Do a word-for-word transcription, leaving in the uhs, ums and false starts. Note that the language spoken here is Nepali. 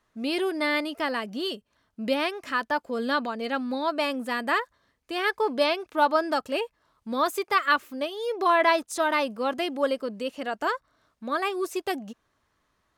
मेरो नानीका लागि ब्याङ्क खाता खोल्न भनेर म ब्याङ्क जाँदा त्यहाँको ब्याङ्क प्रबन्धकले मसित आफ्नै बढाइचढाइ गर्दै बोलेको देखेर त मलाई उसित घिन लाग्यो।